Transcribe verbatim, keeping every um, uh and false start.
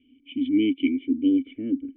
She's making for Bullock Harbor.